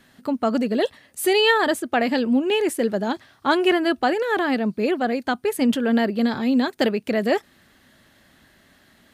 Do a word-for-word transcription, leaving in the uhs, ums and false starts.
பகுதிகளில் சிரியா அரசு படைகள் முன்னேறி செல்வதால் அங்கிருந்து பதினாறாயிரம் பேர் வரை தப்பி சென்றுள்ளனர் என ஐநா தெரிவிக்கிறது.